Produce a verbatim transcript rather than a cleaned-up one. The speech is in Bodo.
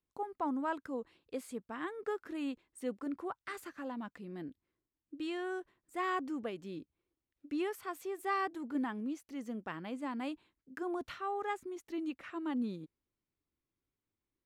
कम्पाउन्ड वालखौ एसेबां गोख्रै जोबगोनखौ आसा खालामाखैमोन! बेयो जादु बायदि! बेयो सासे जादुगोनां मिस्थ्रिजों बानायजानाय गोमोथाव राजमिस्ट्रिनि खामानि!